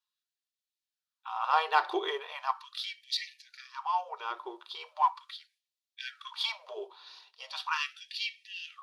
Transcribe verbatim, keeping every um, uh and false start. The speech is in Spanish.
Ah, en, Aco- en, en Apoquindo, ¿cierto? Que se llama una, Coquimbo, Apoquindo, Coquimbo. Y entonces por allá en Coquimbo